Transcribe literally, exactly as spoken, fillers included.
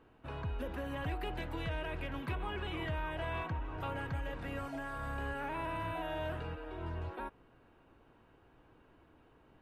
Le pedí a Dios que te cuidara, que nunca me olvidara. Ahora no le pido nada.